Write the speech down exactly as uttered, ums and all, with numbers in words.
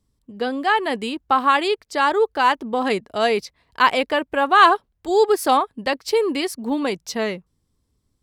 गङ्गा नदी पहाड़ीक चारू कात बहैत अछि आ एकर प्रवाह पूबसँ दक्षिण दिस घुमैत छै।